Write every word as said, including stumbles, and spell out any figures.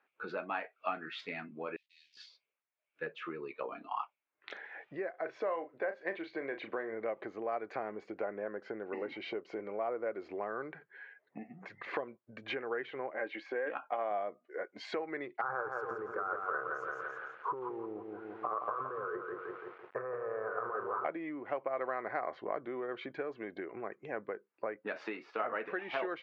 because I might understand what it is that's really going on. Yeah, so that's interesting that you're bringing it up, because a lot of time it's the dynamics in the relationships, and a lot of that is learned mm-hmm. from the generational, as you said. Yeah. Uh, so many, I have so many guy friends who are married, and I'm like, well, how do you help out around the house? Well, I do whatever she tells me to do. I'm like, yeah, but like, yeah, see, start I'm right pretty there. sure.